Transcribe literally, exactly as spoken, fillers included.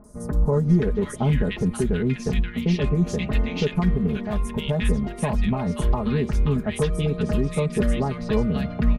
For a year it's under consideration. In addition, the company adds potassium, salt mines are rich in associated resources like bromine.